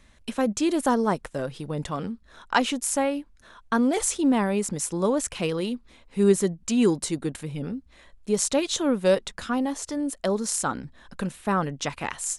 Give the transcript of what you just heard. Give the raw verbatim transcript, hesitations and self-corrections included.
If I did as I like, though, he went on, I should say, unless he marries Miss Lois Cayley, who is a deal too good for him, the estate shall revert to Kynaston's eldest son, a confounded jackass.